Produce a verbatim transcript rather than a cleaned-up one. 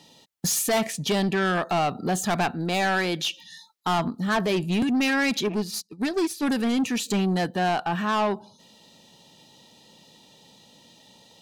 sex, gender, uh, let's talk about marriage, um, how they viewed marriage. It was really sort of interesting that the uh, how